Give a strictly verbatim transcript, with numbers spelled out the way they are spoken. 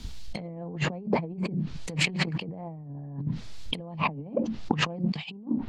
آآ وشوية هريسة فلفل كده اللي هو الحراق، وشوية طحينة،